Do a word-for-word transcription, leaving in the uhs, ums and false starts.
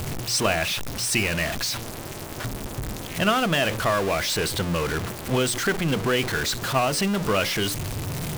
slash C N X. An automatic car wash system motor was tripping the breakers, causing the brushes